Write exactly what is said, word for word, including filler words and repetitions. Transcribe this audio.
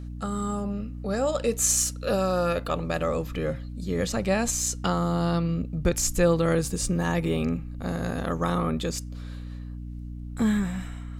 Um, well, it's uh, gotten better over the years, I guess, um, but still there is this nagging uh, around just... Uh,